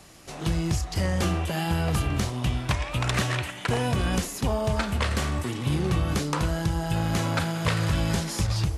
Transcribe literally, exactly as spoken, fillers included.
At least ten thousand more than I swore when you were the last.